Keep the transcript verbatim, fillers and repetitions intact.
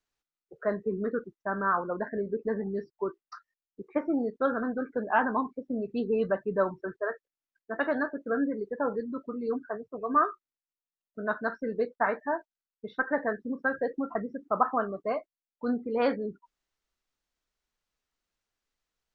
وكان كلمته تتسمع، ولو دخل البيت لازم يسكت. بتحسي إن بتوع زمان دول كنت قاعدة معاهم تحسي إن في هيبة كده ومسلسلات. أنا فاكرة إن أنا كنت بانزل لتيتة وجدو كل يوم خميس وجمعة، كنا في نفس البيت ساعتها. مش فاكرة كان في مسلسل اسمه الحديث الصباح والمساء، كنت لازم